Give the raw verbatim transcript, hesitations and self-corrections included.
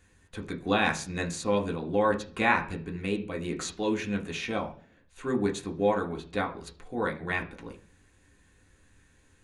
Took the glass and then saw that a large gap had been made by the explosion of the shell, through which the water was doubtless pouring rapidly.